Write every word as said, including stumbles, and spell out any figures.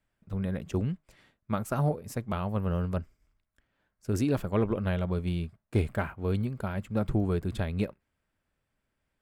thông tin đại chúng, mạng xã hội, sách báo, vân vân vân vân. Sở dĩ là phải có lập luận này là bởi vì kể cả với những cái chúng ta thu về từ trải nghiệm